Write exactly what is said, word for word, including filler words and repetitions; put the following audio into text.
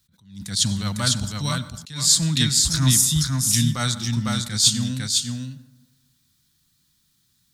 Communication verbale, pour verbale, pour quels sont les principes d'une base de communication